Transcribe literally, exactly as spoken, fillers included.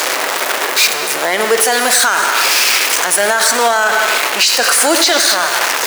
שנבראנו בצלמך, אז אנחנו ההשתקפות שלך